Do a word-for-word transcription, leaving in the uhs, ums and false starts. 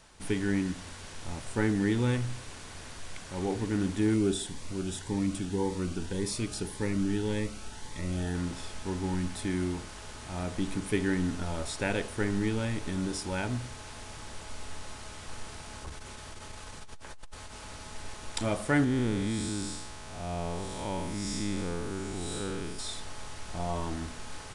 configuring uh, frame relay. Uh, what we're going to do is we're just going to go over the basics of frame relay, and we're going to uh, be configuring uh, static frame relay in this lab. Uh, frame uh, um,